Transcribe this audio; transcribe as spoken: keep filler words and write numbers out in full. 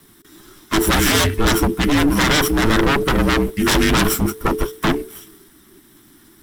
Afegir les opinions d'Erasme de Rotterdam i de diversos protestants.